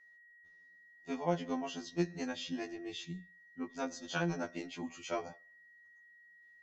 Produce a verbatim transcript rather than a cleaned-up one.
Wywołać go może zbytnie nasilenie myśli lub nadzwyczajne napięcie uczuciowe.